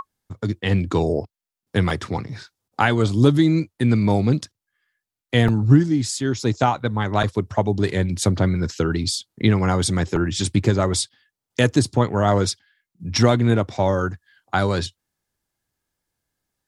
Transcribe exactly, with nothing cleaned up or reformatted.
an end goal in my twenties. I was living in the moment and really seriously thought that my life would probably end sometime in the thirties, you know, when I was in my thirties, just because I was at this point where I was drugging it up hard. I was